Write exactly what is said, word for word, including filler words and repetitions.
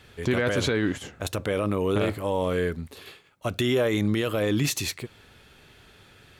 Det er værd til seriøst. Altså, der batter noget, ja. ikke? Og, øh, og det er en mere realistisk